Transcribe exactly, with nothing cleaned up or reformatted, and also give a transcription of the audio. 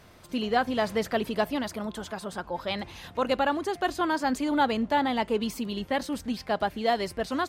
hostilidad y las descalificaciones que en muchos casos acogen, porque para muchas personas han sido una ventana en la que visibilizar sus discapacidades, personas